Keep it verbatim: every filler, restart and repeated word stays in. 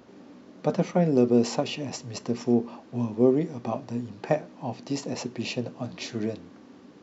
butterfly lovers such as Mister Foo were worried about the impact of this exhibition on children